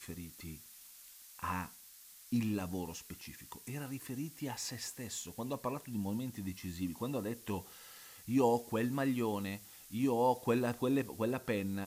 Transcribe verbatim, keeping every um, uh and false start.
riferiti a il lavoro specifico, era riferiti a se stesso. Quando ha parlato di momenti decisivi, quando ha detto io ho quel maglione, io ho quella, quelle, quella penna,